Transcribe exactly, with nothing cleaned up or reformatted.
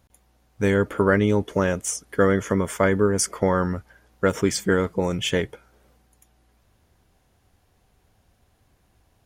They are perennial plants, growing from a fibrous corm, roughly spherical in shape.